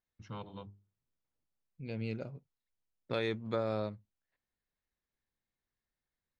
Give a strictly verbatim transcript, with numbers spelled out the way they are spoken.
ان شاء الله. جميل أوي. طيب، آه،